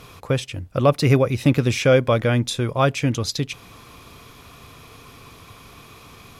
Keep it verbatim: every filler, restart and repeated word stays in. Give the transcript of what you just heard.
question. I'd love to hear what you think of the show by going to iTunes or Stitcher.